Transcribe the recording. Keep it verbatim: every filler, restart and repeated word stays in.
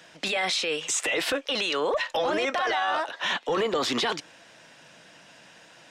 Bien chez Steph et Léo. On n'est pas là. On est dans une jardinière.